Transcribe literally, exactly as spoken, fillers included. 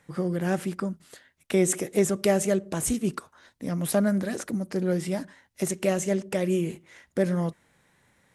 geográfico, que es que eso queda hacia el Pacífico. Digamos, San Andrés, como te lo decía, ese queda hacia el Caribe, pero no